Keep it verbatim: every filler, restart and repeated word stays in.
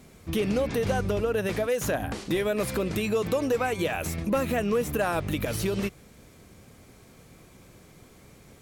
¿Que no te da dolores de cabeza? Llévanos contigo donde vayas. Baja nuestra aplicación.